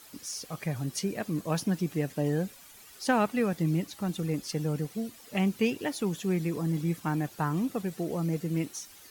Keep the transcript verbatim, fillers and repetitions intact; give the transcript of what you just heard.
og kan håndtere dem, også når de bliver vrede, så oplever demenskonsulent Charlotte Ruh, at en del af sosu-eleverne ligefrem er bange for beboere med demens,